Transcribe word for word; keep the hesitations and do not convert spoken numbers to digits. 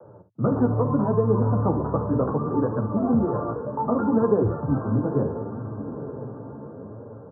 مركز أرض الهدايا للتسوق تخفيض الخصم إلى خمسين بالمئة. أرض الهدايا في كل مكان.